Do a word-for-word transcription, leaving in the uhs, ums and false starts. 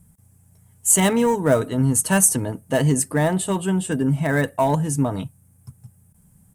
Samuel wrote in his testament that his grandchildren should inherit all his money.